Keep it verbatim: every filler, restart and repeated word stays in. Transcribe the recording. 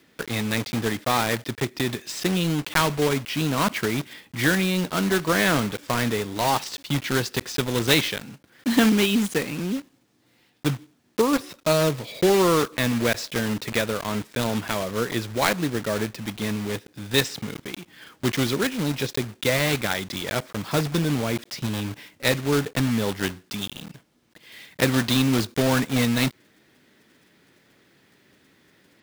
in nineteen thirty-five depicted singing cowboy Gene Autry journeying underground to find a lost futuristic civilization. Amazing. The birth of horror and Western together on film, however, is widely regarded to begin with this movie, which was originally just a gag idea from husband and wife team Edward and Mildred Dean. Edward Dean was born in nineteen